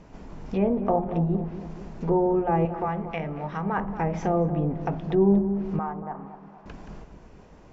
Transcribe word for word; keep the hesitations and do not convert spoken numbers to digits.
Yen Ong Lee, Goh Lai Kwan and Muhammad Faisal bin Abdul Manap.